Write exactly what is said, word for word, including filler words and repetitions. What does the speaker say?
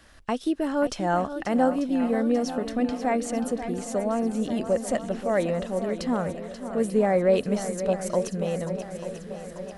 I keep a hotel, keep a hotel and I'll give you your meals for twenty-five cents apiece so long as you eat what's set before you and hold your tongue, was the irate Missus Buck's ultimatum.